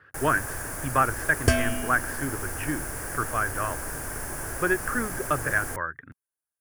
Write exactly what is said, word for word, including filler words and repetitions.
Once, he bought a second-hand black suit of a Jew for five dollars, but it proved a bad bargain.